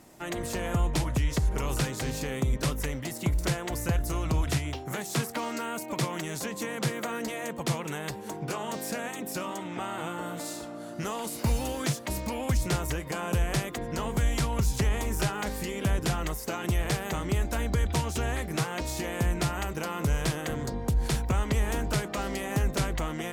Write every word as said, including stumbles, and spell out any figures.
Zanim się obudzisz, rozejrzyj się i doceń bliskich twemu sercu ludzi. Weź wszystko na spokojnie, życie bywa niepokorne. Doceń co masz. No spójrz, spójrz na zegarek. Nowy już dzień za chwilę dla nas wstanie. Pamiętaj, by pożegnać się nad ranem.